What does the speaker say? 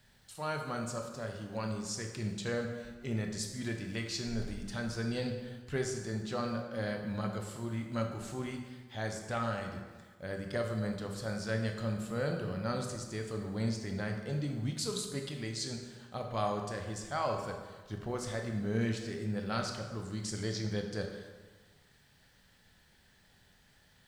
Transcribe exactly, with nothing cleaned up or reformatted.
Five months after he won his second term in a disputed election, the Tanzanian President John uh, Magufuli, Magufuli has died. Uh, the government of Tanzania confirmed or announced his death on Wednesday night, ending weeks of speculation about uh, his health. Reports had emerged in the last couple of weeks alleging that uh,